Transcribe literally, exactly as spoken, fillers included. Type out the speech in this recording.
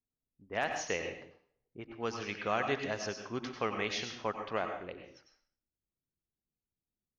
That said, it was regarded as a good formation for trap plays.